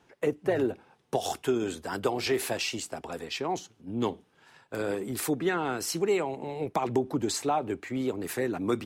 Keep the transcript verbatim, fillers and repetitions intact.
Est-elle porteuse d'un danger fasciste à brève échéance ? Non. Euh, il faut bien, si vous voulez, on, on parle beaucoup de cela depuis, en effet, la mobilisation